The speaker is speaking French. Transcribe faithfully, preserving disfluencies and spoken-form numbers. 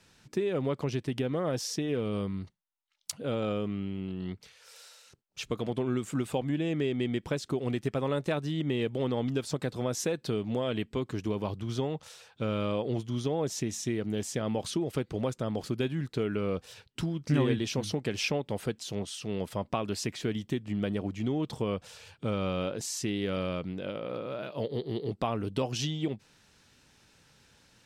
Moi, quand j'étais gamin, assez... Euh, euh, je sais pas comment on le, le formuler, mais, mais, mais presque, on n'était pas dans l'interdit, mais bon, on est en mille neuf cent quatre-vingt-sept, moi à l'époque, je dois avoir douze ans, euh, onze douze ans, c'est, c'est, c'est un morceau, en fait, pour moi, c'était un morceau d'adulte. Le, toutes les, oui. les chansons qu'elle chante, en fait, sont, sont, enfin, parlent de sexualité d'une manière ou d'une autre, euh, c'est, euh, euh, on, on, on parle d'orgie, on